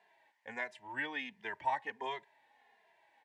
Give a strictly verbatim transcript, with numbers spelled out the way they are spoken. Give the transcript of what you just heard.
And that's really their pocketbook.